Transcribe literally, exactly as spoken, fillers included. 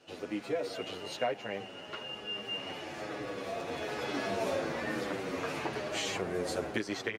The B T S, which is the SkyTrain. Sure, it's a busy station.